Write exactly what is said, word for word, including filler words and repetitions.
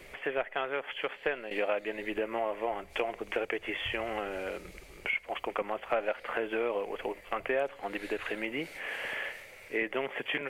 C'est vers quinze heures sur scène. Il y aura bien évidemment avant un temps de répétition. Euh, je pense qu'on commencera vers treize heures au, au théâtre en début d'après-midi. Et donc c'est une